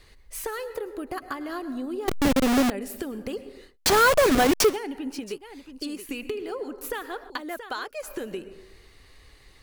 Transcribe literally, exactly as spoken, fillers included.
సాయంత్రం పూట అలా న్యూయార్క్ నగరంలో నడుస్తూ ఉంటే చాలా మంచిగా అనిపించింది. ఈ సిటీలో ఉత్సాహం అలా పాకేస్తుంది.